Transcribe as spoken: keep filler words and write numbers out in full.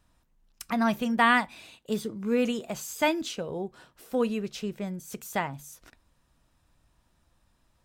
And I think that is really essential for you achieving success.